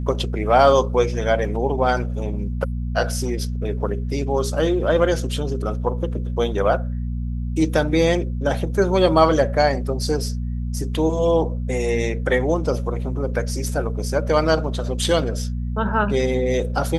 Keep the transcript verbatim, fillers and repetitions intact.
coche privado, puedes llegar en urban, en taxis, eh, colectivos. Hay, hay varias opciones de transporte que te pueden llevar. Y también la gente es muy amable acá, entonces si tú eh, preguntas, por ejemplo, al taxista, lo que sea, te van a dar muchas opciones. Ajá. Que a fin